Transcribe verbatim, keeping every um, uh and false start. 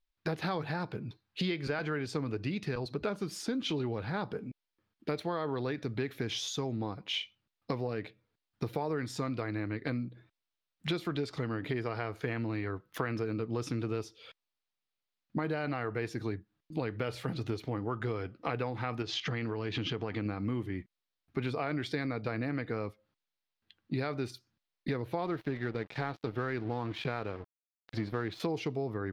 that's how it happened. He exaggerated some of the details, but that's essentially what happened. That's where I relate to Big Fish so much, of like the father and son dynamic. And just for disclaimer, in case I have family or friends that end up listening to this, my dad and I are basically like best friends at this point. We're good. I don't have this strained relationship like in that movie, but just I understand that dynamic of you have this, you have a father figure that casts a very long shadow because he's very sociable, very